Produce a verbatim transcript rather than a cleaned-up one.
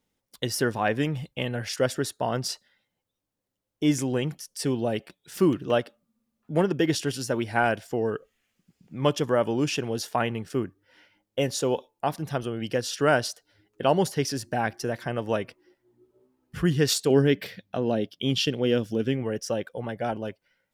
is surviving, and our stress response is linked to like food. Like one of the biggest stresses that we had for much of our evolution was finding food. And so oftentimes when we get stressed, it almost takes us back to that kind of like prehistoric, uh, like ancient way of living where it's like, oh my God, like